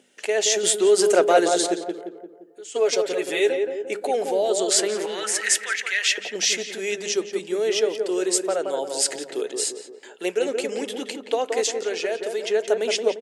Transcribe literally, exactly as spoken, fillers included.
Cast os doze trabalhos do escritor. Eu sou a J. Oliveira e com voz ou sem voz, esse podcast é constituído de opiniões de autores para novos escritores. Lembrando que muito do que toca este projeto vem diretamente do